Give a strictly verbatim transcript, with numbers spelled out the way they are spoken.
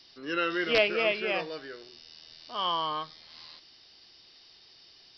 You know what I mean? Yeah, I'm sure, yeah, I'm sure yeah. they'll love you. Aww.